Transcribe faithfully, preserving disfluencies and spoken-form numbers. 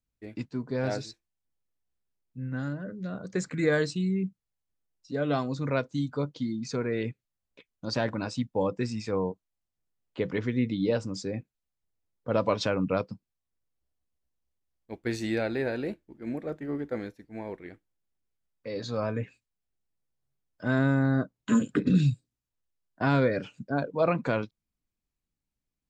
Sí. ¿Y tú qué ¿Qué haces? haces? Nada, nada, te escribí a ver si, si hablábamos un ratico aquí sobre, no sé, algunas hipótesis o qué preferirías, no sé, para parchar un rato. O pues sí, dale, dale. Juguemos un ratico que también estoy como aburrido. Eso, dale. Ah, a ver, a ver, voy a arrancar.